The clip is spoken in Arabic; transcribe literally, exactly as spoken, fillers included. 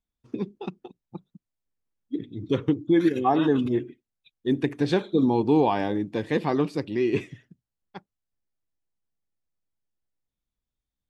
انت قلت لي يا معلم، انت اكتشفت الموضوع، يعني انت خايف على نفسك ليه؟